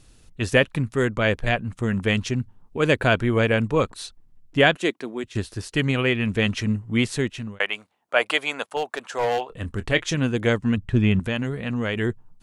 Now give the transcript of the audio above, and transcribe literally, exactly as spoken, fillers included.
Is that conferred by a patent for invention or the copyright on books, the object of which is to stimulate invention, research, and writing by giving the full control and protection of the government to the inventor and writer